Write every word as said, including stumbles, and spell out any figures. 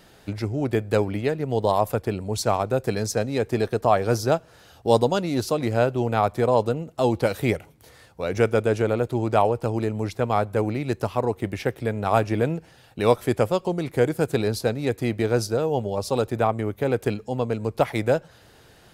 الجهود الدولية لمضاعفة المساعدات الإنسانية لقطاع غزة وضمان إيصالها دون اعتراض أو تأخير. وجدد جلالته دعوته للمجتمع الدولي للتحرك بشكل عاجل لوقف تفاقم الكارثة الإنسانية بغزة ومواصلة دعم وكالة الأمم المتحدة